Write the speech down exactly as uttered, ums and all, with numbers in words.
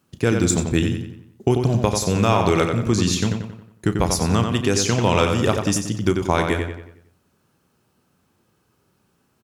de son pays, autant par son art de la composition que par son implication dans la vie artistique de Prague.